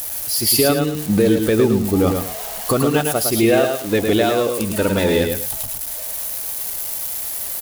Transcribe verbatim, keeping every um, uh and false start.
Escisión del pedúnculo, con una facilidad de pelado intermedia.